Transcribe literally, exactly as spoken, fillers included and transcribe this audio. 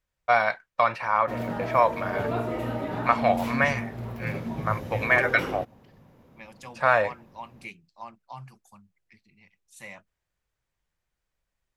ว่าตอนเช้าเนี่ยมันจะชอบมามาหอมแม่อืมมาปลุกแม่แล้วกันหอมแมวเจ้าใช่อ้อนอ้อนเก่งอ้อนอ้อนทุกคนไอ้ตัวเนี่ยแสบ